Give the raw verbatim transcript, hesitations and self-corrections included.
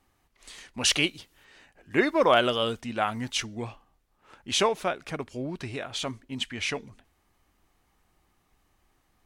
Måske løber du allerede de lange ture. I så fald kan du bruge det her som inspiration.